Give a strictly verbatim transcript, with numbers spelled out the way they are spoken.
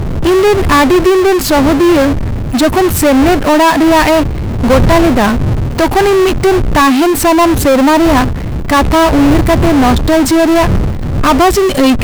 ᱤᱧ ᱨᱮᱱ ᱟᱹᱰᱤ ᱫᱤᱱ ᱨᱮᱱ ᱥᱚᱦᱚᱫᱤᱭᱟᱹ ᱡᱚᱠᱷᱚᱱ ᱥᱮᱢᱞᱮᱫ ᱚᱲᱟᱜ ᱨᱮᱭᱟᱜ ᱮ ᱜᱚᱴᱟ ᱞᱮᱫᱟ ᱛᱚᱠᱷᱚᱱ ᱤᱧ ᱢᱤᱫᱴᱟᱝ ᱛᱟᱦᱮᱱ ᱥᱟᱱᱟᱢ ᱥᱮᱨᱢᱟ ᱨᱮᱭᱟᱜ ᱠᱟᱛᱷᱟ ᱩᱭᱦᱟᱹᱨ ᱠᱟᱛᱮ ᱱᱚᱥᱴᱟᱞᱡᱤᱭᱟ ᱨᱮᱭᱟᱜ ᱟᱵᱷᱟᱥ ᱤᱧ ᱟᱹᱭᱠᱟᱹᱣ